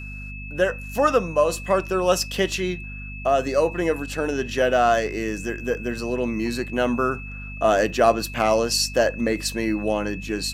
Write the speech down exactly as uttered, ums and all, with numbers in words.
they're, for the most part, they're less kitschy. Uh, the opening of Return of the Jedi is, there, there's a little music number uh, at Jabba's palace that makes me want to just